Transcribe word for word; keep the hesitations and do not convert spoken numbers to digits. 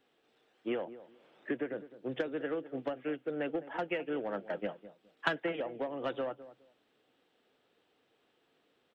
이어 그들은 문자 그대로 돈바스를 끝내고 파괴하기를 원한다며 한때 영광을 가져왔